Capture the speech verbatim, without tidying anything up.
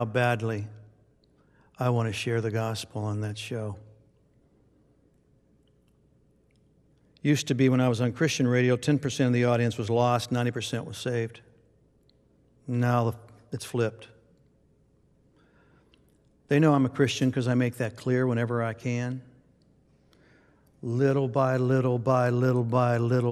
how badly I want to share the gospel on that show. Used to be, when I was on Christian radio, ten percent of the audience was lost, ninety percent was saved. Now it's flipped. They know I'm a Christian because I make that clear whenever I can. Little by little by little by little,